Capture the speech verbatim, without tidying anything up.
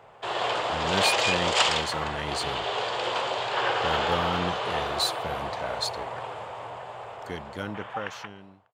And this tank is amazing. The gun is fantastic. Good gun depression.